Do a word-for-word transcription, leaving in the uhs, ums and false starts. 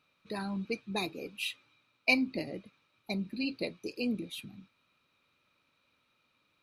down with baggage, entered, and greeted the Englishman.